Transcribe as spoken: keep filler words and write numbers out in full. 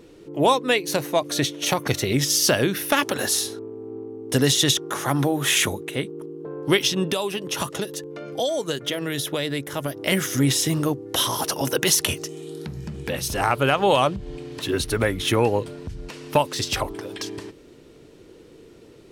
What makes a Fox's chocolaties so fabulous? Delicious crumble shortcake, rich indulgent chocolate, or the generous way they cover every single part of the biscuit? Best to have another one, just to make sure. Fox's chocolate.